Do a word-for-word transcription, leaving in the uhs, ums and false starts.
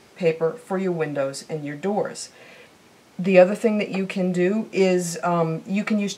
paper for your windows and your doors. The other thing that you can do is um, you can use